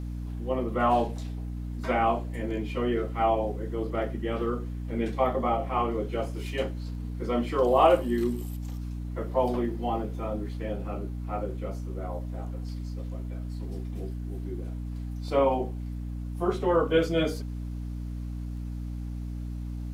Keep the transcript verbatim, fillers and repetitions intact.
one of the valves out and then show you how it goes back together, and then talk about how to adjust the shims. Because I'm sure a lot of you have probably wanted to understand how to how to adjust the valve tappets and stuff like that. So we'll, we'll, we'll do that. So first order of business,